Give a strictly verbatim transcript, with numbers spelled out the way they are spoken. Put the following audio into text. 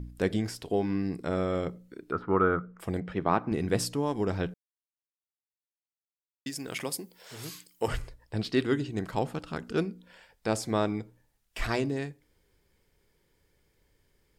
Da ging es darum, äh, das wurde von einem privaten Investor, wurde halt diesen erschlossen. Mhm. Und dann steht wirklich in dem Kaufvertrag drin, dass man keine